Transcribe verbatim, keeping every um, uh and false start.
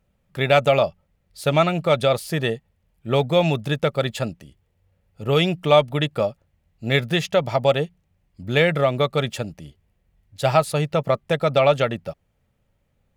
କ୍ରୀଡ଼ାଦଳ, ସେମାନଙ୍କ ଜର୍ସିରେ ଲୋଗୋ ମୁଦ୍ରିତ କରିଛନ୍ତି, ରୋଇଂ କ୍ଲବ୍‌ଗୁଡ଼ିକ ନିର୍ଦ୍ଦିଷ୍ଟ ଭାବରେ ବ୍ଲେଡ୍ ରଙ୍ଗ କରିଛନ୍ତି, ଯାହା ସହିତ ପ୍ରତ୍ୟେକ ଦଳ ଜଡ଼ିତ ।